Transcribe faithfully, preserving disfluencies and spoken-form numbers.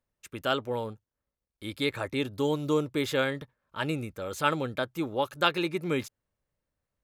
श्पिताल पळोवन. एके खाटीर दोन दोन पेशंट, आनी नितळसाण म्हणटात ती वखदाक लेगीत मेळची ना.